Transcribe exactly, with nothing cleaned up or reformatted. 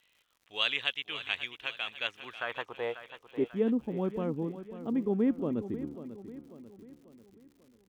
পোৱালি হাতীটোৰ হাঁহি উঠা কাম কাজবোৰ চাই থাকোতে কেতিয়ানো সময় পাৰ হ'ল আমি গমেই পোৱা নাছিলো।